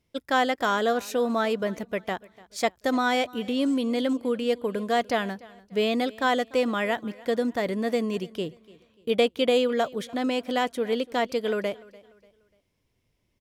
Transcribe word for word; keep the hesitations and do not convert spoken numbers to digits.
വേനൽക്കാല കാലവർഷവുമായി ബന്ധപ്പെട്ട ശക്തമായ ഇടിയും മിന്നലും കൂടിയ കൊടുങ്കാറ്റാണ് വേനൽക്കാലത്തെ മഴ മിക്കതും തരുന്നതെന്നിരിക്കെ, ഇടയ്ക്കിടെയുള്ള ഉഷ്ണമേഖലാ ചുഴലിക്കാറ്റുകളുടെ